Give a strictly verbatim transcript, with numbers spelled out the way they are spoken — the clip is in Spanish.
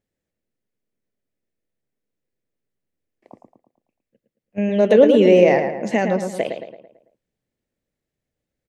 No tengo ni idea, o sea, no sé.